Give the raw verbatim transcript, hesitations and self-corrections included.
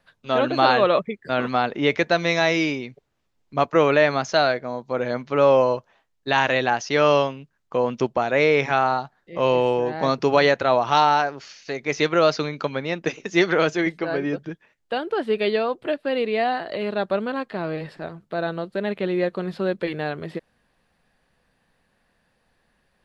Creo que es algo Normal, lógico. normal. Y es que también hay más problemas, ¿sabes? Como por ejemplo la relación con tu pareja o cuando tú Exacto, vayas a trabajar. Uf, sé que siempre va a ser un inconveniente, siempre va a ser un exacto. inconveniente. Tanto así que yo preferiría eh, raparme la cabeza para no tener que lidiar con eso de peinarme.